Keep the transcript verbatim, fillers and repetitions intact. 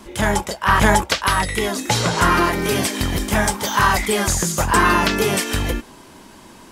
Turn to turn to ideas for ideas. Turn to ideas for ideas.